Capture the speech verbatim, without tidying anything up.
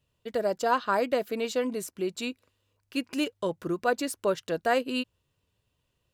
मॉनिटराच्या हाय definition डिस्प्लेची कितली अप्रुपाची स्पश्टताय ही!